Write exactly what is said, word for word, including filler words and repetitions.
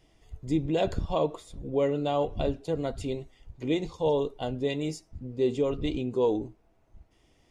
The Black Hawks were now alternating Glenn Hall and Dennis DeJordy in goal.